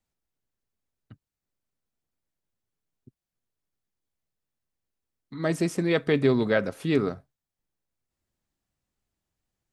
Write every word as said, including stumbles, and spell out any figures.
Mas aí você não ia perder o lugar da fila?